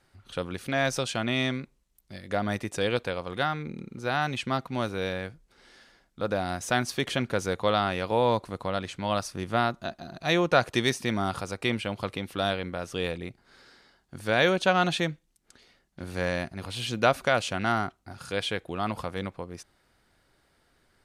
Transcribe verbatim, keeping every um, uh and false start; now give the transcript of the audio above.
עכשיו, לפני עשר שנים, גם הייתי צעיר יותר, אבל גם זה היה נשמע כמו איזה, לא יודע, סיינס פיקשן כזה, כל הירוק וכל הלשמור על הסביבה. היו את האקטיביסטים החזקים שהיו מחלקים פליירים בעזריאלי, והיו את שאר האנשים. ואני חושב שדווקא השנה, אחרי שכולנו חווינו פה בישראל,